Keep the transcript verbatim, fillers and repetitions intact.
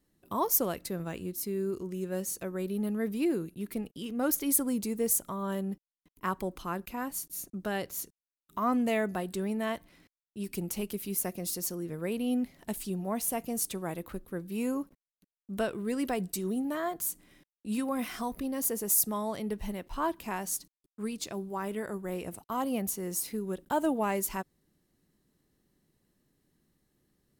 Also like to invite you to leave us a rating and review. You can e- most easily do this on Apple Podcasts, but on there, by doing that, you can take a few seconds just to leave a rating, a few more seconds to write a quick review. But really, by doing that, you are helping us as a small independent podcast reach a wider array of audiences who would otherwise have